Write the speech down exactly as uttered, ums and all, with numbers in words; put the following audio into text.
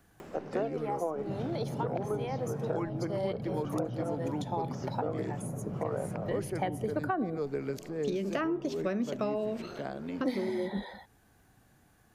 Jasmin, ich freue mich sehr, dass du heute in unserem Talk-Podcast zu Gast bist. Herzlich willkommen. Vielen Dank, ich freue mich auch. Hallo.